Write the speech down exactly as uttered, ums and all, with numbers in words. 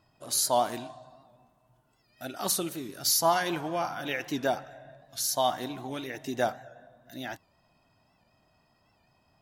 الصائل. الأصل في الصائل هو الاعتداء، الصائل هو الاعتداء يعني